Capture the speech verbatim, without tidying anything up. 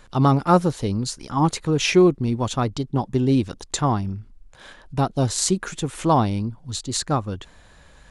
Among other things, the article assured me what I did not believe at the time, that the secret of flying was discovered.